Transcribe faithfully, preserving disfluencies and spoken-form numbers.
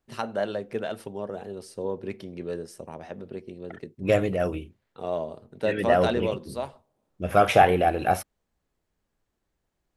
حد قال لك كده ألف مرة يعني، بس هو بريكنج باد الصراحة، بحب بريكنج باد جدا. جامد قوي. اه انت جامد اتفرجت قوي عليه برضه بريكنج. صح؟ ما اتفرجش عليه لا للاسف.